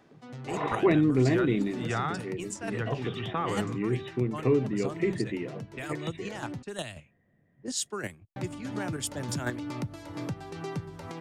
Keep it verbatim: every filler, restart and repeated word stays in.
When blending in yeah, inside jak się słyszałem. Used to encode the opacity of the Download the app today. This spring, if you'd rather spend time